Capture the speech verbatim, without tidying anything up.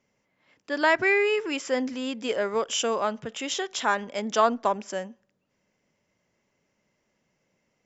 the library recently did a roadshow on Patricia Chan and John Thomson